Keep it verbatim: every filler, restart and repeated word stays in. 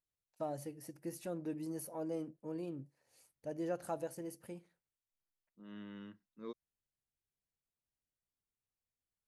Enfin, c'est- cette question de business en ligne, en ligne, t'as déjà traversé l'esprit? Hmm,